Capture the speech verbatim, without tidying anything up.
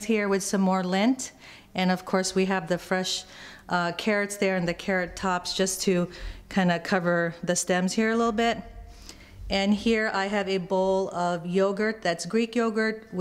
Here with some more lint, and of course we have the fresh uh, carrots there and the carrot tops just to kind of cover the stems here a little bit. And here I have a bowl of yogurt that's Greek yogurt